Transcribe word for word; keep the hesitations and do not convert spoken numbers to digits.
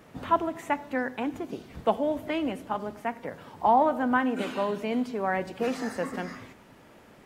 Public sector entity. The whole thing is public sector. All of the money that goes into our education system